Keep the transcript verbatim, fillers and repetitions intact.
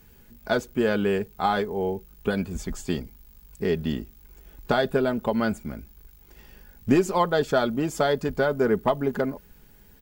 S P L A I O twenty sixteen A D. Title and commencement. This order shall be cited as the Republican